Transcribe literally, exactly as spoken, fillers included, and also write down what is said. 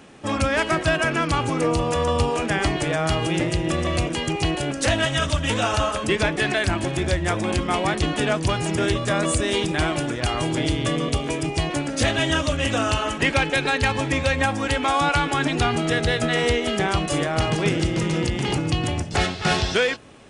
Ndikatenda nakubiga nyaguri mawani mpira koti ndoita sei nambu yawe Chena nyakubiga Ndikatenda nyakubiga nyaguri mawara mani ngamtende nei nambu yawe